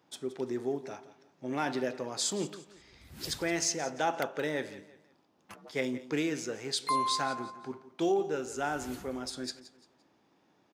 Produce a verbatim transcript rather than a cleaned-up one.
para eu poder voltar. Vamos lá, direto ao assunto? Vocês conhecem a Dataprev, que é a empresa responsável por todas as informações